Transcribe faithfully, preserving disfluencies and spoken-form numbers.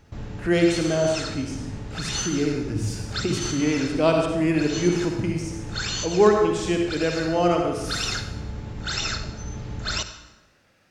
creates a masterpiece. He's created this. He's created. God has created a beautiful piece of workmanship in every one of us.